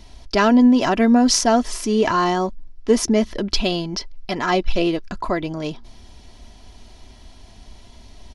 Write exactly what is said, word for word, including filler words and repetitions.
Down in the uttermost South Sea Isle, this myth obtained, and I paid accordingly.